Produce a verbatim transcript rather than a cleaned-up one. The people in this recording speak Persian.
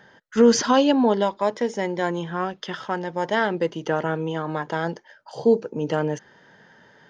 روزهای ملاقات زندانیها که خانواده‌ام به دیدارم میآمدند خوب میدانستم